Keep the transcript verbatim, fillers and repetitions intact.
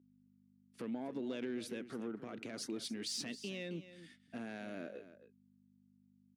from all the letters that Perverted Podcast listeners sent in, uh,